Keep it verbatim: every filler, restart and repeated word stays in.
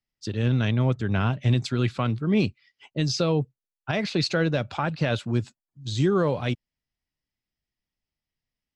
it in and I know what they're not. And it's really fun for me. And so I actually started that podcast with zero idea